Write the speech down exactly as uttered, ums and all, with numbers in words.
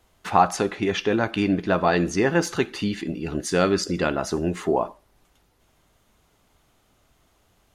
Fahrzeughersteller gehen mittlerweile sehr restriktiv in ihren Service-Niederlassungen vor.